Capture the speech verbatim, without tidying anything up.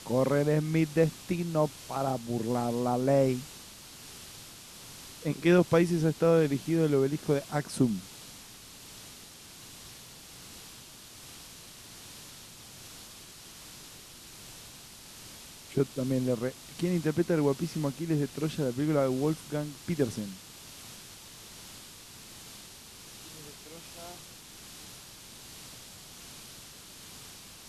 Correr es mi destino para burlar la ley. ¿En qué dos países ha estado erigido el obelisco de Aksum? Yo también le re... ¿Quién interpreta el guapísimo Aquiles de Troya de la película de Wolfgang Petersen?